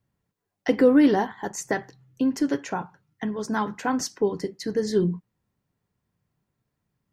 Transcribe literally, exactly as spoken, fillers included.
A gorilla had stepped into the trap and was now transported to the zoo.